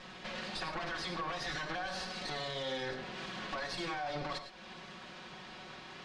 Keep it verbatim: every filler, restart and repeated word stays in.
Ya cuatro o cinco meses atrás eh, parecía imposible.